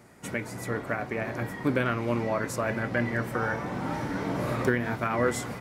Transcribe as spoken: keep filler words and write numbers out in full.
which makes it sort of crappy. I, I've only been on one water slide, and I've been here for three and a half hours.